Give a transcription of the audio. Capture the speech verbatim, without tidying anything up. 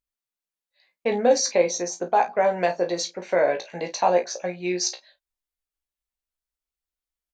In most cases, the background method is preferred and italics are used.